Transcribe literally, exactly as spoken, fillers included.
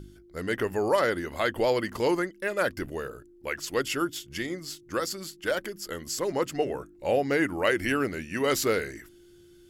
They make a variety of high-quality clothing and activewear, like sweatshirts, jeans, dresses, jackets, and so much more, all made right here in the U S A.